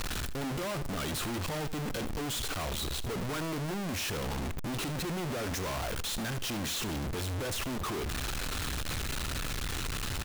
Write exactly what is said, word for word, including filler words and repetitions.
On dark nights, we halted at post houses, but when the moon shone, we continued our drive, snatching sleep as best we could.